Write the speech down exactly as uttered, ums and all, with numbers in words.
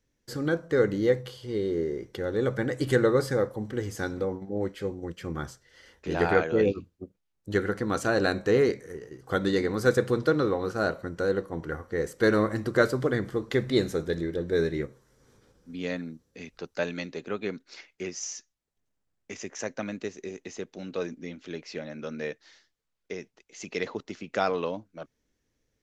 Es una teoría que, que vale la pena y que luego se va complejizando mucho, mucho más. Eh, yo creo Claro, que, ahí. yo creo que más adelante, eh, cuando lleguemos a ese punto, nos vamos a dar cuenta de lo complejo que es. Pero en tu caso, por ejemplo, ¿qué piensas del libre albedrío? Bien, eh, totalmente. Creo que es, es exactamente es- es- ese punto de, de inflexión en donde eh, si querés justificarlo,